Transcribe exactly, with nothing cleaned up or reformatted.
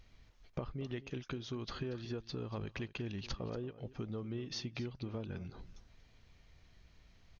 Parmi les quelques autres réalisateurs avec lesquels il travaille, on peut nommer Sigurd Wallén.